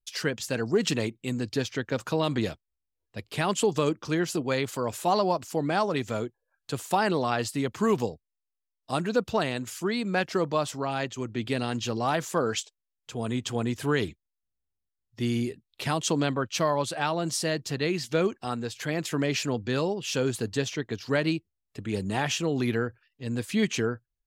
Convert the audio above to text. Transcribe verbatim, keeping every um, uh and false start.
trips that originate in the District of Columbia. The council vote clears the way for a follow-up formality vote to finalize the approval. Under the plan, free Metrobus rides would begin on July first, twenty twenty-three. The council member Charles Allen said today's vote on this transformational bill shows the district is ready to be a national leader in the future